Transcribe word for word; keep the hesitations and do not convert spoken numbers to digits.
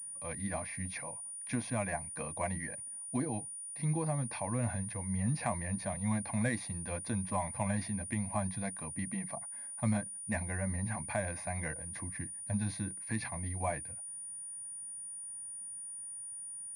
呃医疗需求，就是要两个管理员。我有听过他们讨论很久，勉强勉强，因为同类型的症状、同类型的病患就在隔壁病房，他们两个人勉强派了三个人出去，但这是非常例外的。